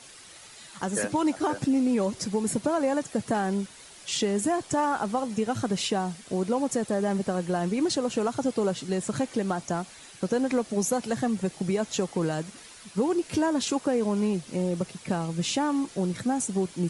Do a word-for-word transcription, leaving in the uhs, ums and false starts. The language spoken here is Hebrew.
אז הסיפור נקרא פנימיות, והוא מספר על ילד קטן, שזה עתה עבר דירה חדשה, הוא עוד לא מוצא את הידיים ואת הרגליים, ואמא שלו שולחת אותו לשחק למטה, נותנת לו פרוסת לחם וקוביית שוקולד, והוא נקלע לשוק העירוני אה, בכיכר, ושם הוא נכנס והוא